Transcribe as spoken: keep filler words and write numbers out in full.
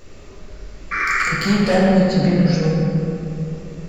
Какие данные тебе нужны?